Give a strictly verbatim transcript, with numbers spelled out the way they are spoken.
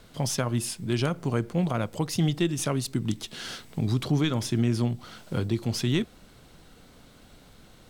France Service déjà pour répondre à la proximité des services publics. Donc vous trouvez dans ces maisons euh, des conseillers.